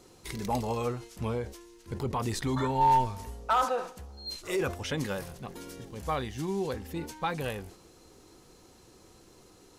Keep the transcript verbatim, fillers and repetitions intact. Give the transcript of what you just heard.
Écris des banderoles, ouais. Elle prépare des slogans. Un, deux. Et la prochaine grève. Non, elle prépare les jours, elle fait pas grève.